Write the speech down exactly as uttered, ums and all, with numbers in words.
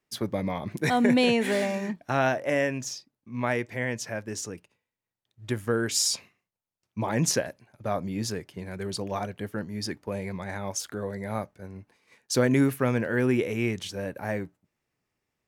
with my mom. Amazing. uh, and my parents have this like diverse mindset about music. You know, there was a lot of different music playing in my house growing up. And so I knew from an early age that I